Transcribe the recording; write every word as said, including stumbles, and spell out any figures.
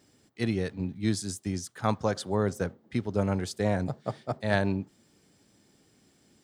idiot and uses these complex words that people don't understand. And